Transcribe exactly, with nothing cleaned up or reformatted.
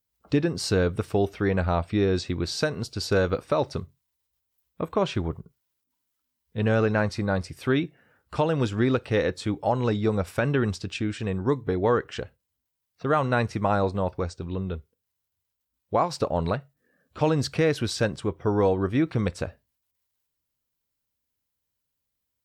didn't serve the full three and a half years he was sentenced to serve at Feltham? Of course you wouldn't. In early nineteen ninety-three, Colin was relocated to Onley Young Offender Institution in Rugby, Warwickshire. It's around ninety miles northwest of London. Whilst at Onley, Colin's case was sent to a parole review committee.